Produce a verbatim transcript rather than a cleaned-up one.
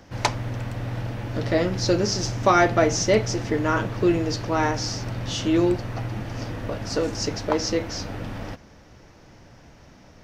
Okay, so this is five by six if you're not including this glass shield, but so it's six by six.